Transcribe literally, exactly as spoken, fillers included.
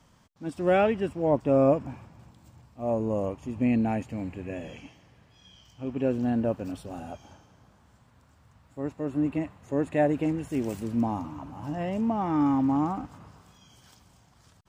Mister Rowdy just walked up. Oh look, she's being nice to him today. Hope he doesn't end up in a slap. First person he came, first cat he came to see was his mama. Hey mama.